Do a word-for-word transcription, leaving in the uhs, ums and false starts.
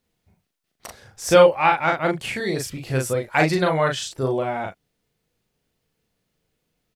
So I, I I'm curious because like I did not watch the last.